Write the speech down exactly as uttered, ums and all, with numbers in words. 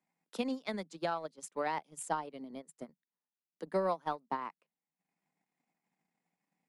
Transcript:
Kenny and the geologist were at his side in an instant. The girl held back.